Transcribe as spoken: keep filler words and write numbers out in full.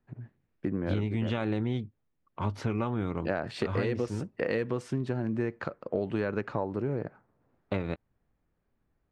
Bilmiyorum Yeni yani. güncellemeyi hatırlamıyorum. Ya şey E bas Hangisini? E basınca hani direkt ka- olduğu yerde kaldırıyor ya. Evet.